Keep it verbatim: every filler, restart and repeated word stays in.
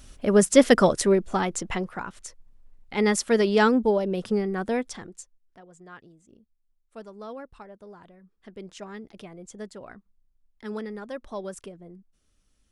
It was difficult to reply to Pencroft, and as for the young boy making another attempt, that was not easy, for the lower part of the ladder had been drawn again into the door, and when another pull was given,